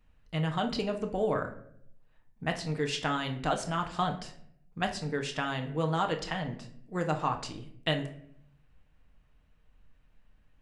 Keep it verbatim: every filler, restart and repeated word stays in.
In a hunting of the boar, Metzengerstein does not hunt. Metzengerstein will not attend where the haughty and